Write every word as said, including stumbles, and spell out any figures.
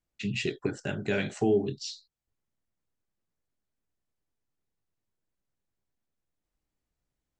relationship with them going forwards.